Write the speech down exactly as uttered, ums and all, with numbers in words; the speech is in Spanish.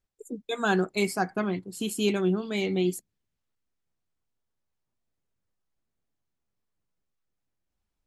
Sí, hermano, exactamente. Sí, sí, lo mismo me, me dice.